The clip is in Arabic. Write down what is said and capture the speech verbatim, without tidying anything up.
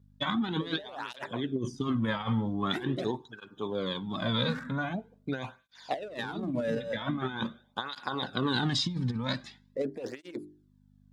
يا عم انا مالي يا عم، شغالين الصلب يا عم، وانت اكتر انتوا مقابلات، انا عارف. لا ايوه يا عم. يا عم انا انا انا انا, أنا شيف دلوقتي. انت شيف